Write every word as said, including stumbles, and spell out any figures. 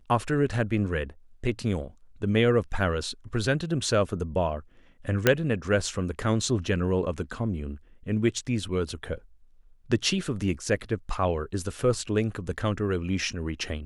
After it had been read, Pétion, the mayor of Paris, presented himself at the bar and read an address from the Council General of the Commune, in which these words occur: "The chief of the executive power is the first link of the counter-revolutionary chain.